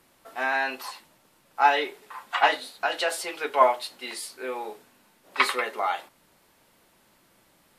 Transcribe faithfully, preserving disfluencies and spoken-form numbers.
and I I I just simply bought this uh, this red light.